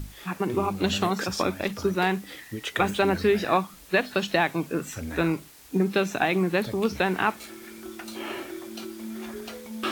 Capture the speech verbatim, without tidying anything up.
hat man überhaupt eine Chance, erfolgreich zu sein, was dann natürlich auch selbstverstärkend ist. Dann nimmt das eigene Selbstbewusstsein ab.